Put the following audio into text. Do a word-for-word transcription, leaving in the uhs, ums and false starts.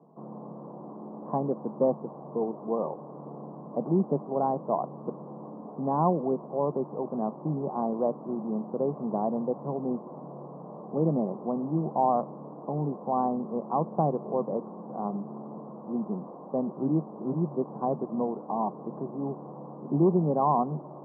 kind of the best of both worlds. At least that's what I thought. But now with Orbix OpenLC, I read through the installation guide, and they told me, wait a minute, when you are only flying outside of Orbix um, region, then leave, leave this hybrid mode off, because you leaving it on